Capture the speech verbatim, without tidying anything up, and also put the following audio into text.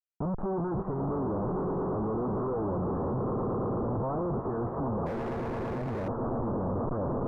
Into her chamber went a little girl one day, and by a chair she knelt, and thus began praying.